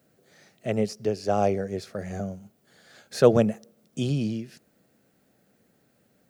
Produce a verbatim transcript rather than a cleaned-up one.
and its desire is for him. So when Eve